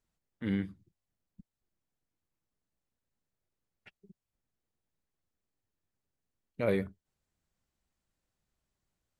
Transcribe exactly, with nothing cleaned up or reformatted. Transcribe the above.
امم. ايوه.